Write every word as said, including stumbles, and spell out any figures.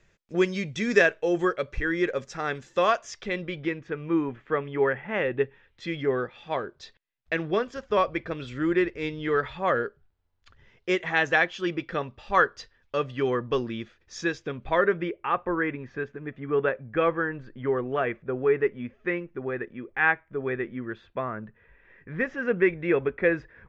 When you do that over a period of time, thoughts can begin to move from your head to your heart. And once a thought becomes rooted in your heart, it has actually become part of your belief system, part of the operating system, if you will, that governs your life, the way that you think, the way that you act, the way that you respond. This is a big deal because